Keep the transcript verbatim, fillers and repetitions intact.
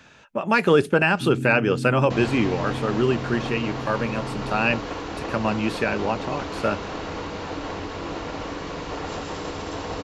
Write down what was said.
Well, Michael, it's been absolutely fabulous. I know how busy you are, so I really appreciate you carving out some time to come on U C I Law Talks. Uh,